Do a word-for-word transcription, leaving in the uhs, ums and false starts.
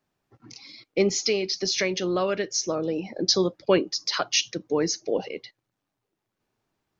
Instead, the stranger lowered it slowly until the point touched the boy's forehead.